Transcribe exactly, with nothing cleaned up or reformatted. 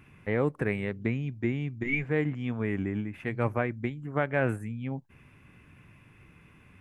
É o trem, é bem, bem, bem velhinho ele. Ele chega, vai bem devagarzinho.